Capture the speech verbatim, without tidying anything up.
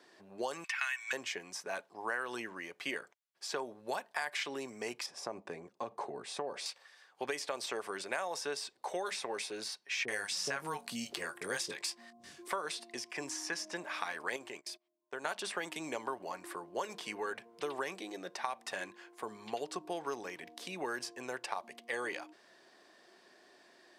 one-time mentions that rarely reappear. So what actually makes something a core source? Well, based on Surfer's analysis, core sources share several key characteristics. First is consistent high rankings. They're not just ranking number one for one keyword, they're ranking in the top ten for multiple related keywords in their topic area.